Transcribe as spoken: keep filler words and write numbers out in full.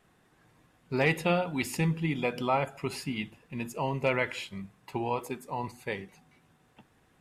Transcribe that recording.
Later we simply let life proceed in its own direction, towards its own fate.